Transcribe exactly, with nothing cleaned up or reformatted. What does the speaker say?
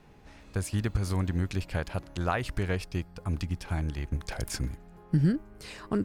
dass jede Person die Möglichkeit hat, gleichberechtigt am digitalen Leben teilzunehmen. Mhm. Und